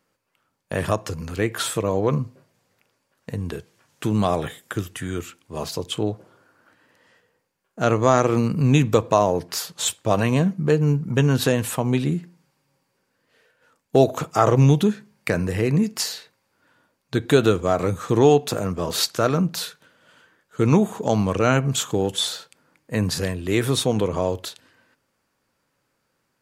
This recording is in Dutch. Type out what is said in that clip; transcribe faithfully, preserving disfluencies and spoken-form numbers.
Hij had een reeks vrouwen, in de toenmalige cultuur was dat zo. Er waren niet bepaald spanningen binnen, binnen zijn familie. Ook armoede kende hij niet. De kudden waren groot en welstellend, genoeg om ruimschoots in zijn levensonderhoud